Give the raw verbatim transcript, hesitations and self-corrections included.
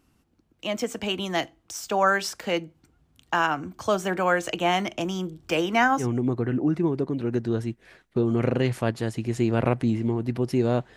anticipating that stores could um, close their doors again any day now. Y aún no me acuerdo el último autocontrol que tuve así. Fue uno re facha, así que se iba rapidísimo. Tipo, se iba